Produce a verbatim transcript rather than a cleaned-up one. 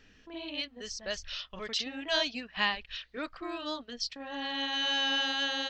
me in this mess. Oh, Fortuna, you hag, your cruel mistress.